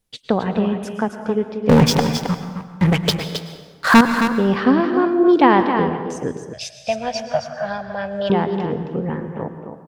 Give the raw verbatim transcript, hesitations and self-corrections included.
きっとあれ使ってるって言ってました。なんだっけ。は、えー、ハーマンミラーってやつ。知ってますか？ハーマンミラーっていうブランド。